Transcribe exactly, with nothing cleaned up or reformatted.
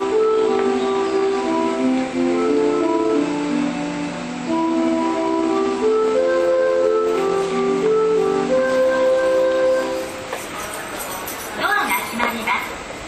ドアが閉まります。